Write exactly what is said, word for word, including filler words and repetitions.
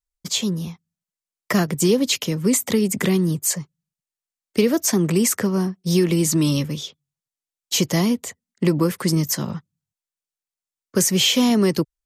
Значение. Как девочке выстроить границы. Перевод с английского Юлии Змеевой. Читает Любовь Кузнецова. Посвящаем эту